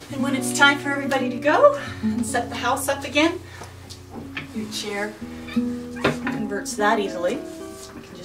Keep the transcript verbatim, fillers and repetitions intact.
And when it's time for everybody to go and set the house up again, your chair converts that easily.